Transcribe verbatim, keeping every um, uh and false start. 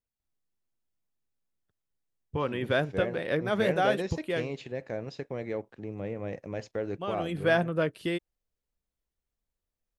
Pô, no No inverno inverno. também. É, O na inverno daí verdade, deve ser porque, a- quente, né, cara? Não sei como é que é o clima aí, mas é mais perto do mano, o Equador, né? inverno daqui